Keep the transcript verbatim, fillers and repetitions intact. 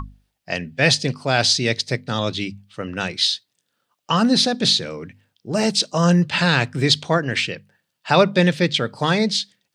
and best-in-class C X technology from NICE. On this episode, let's unpack this partnership, how it benefits our clients,